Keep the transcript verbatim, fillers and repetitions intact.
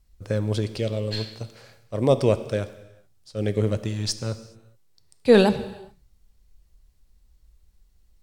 teen musiikkialalla, mutta varmaan tuottaja. Se on niin kuin hyvä tiivistää. Kyllä.